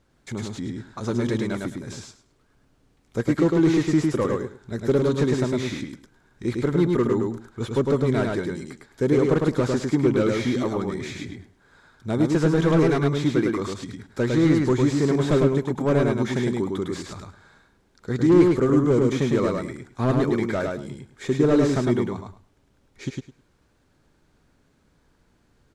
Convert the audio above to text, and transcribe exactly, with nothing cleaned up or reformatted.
činnosti a zaměření na fitness. Taky koupili šicí stroj, na kterém začali sami šít. Jejich první produkt byl sportovní nátělník, který oproti klasickým byl delší a volnější. Navíc se zaměřovali na menší velikosti, takže jejich zboží si nemusel nutně kupovat jen nabušený kulturista. Každý jejich produkt byl ručně dělaný, a hlavně unikátní. Vše dělali sami doma.